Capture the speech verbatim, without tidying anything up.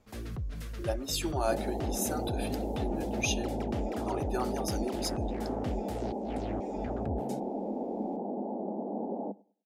La mission a accueilli sainte Philippine du Chili pendant les dernières années de sa vie.